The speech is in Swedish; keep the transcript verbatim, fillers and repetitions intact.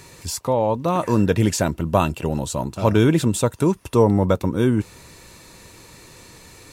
skada under till exempel bankrån och sånt. Ja. Har du liksom sökt upp dem och bett dem ut?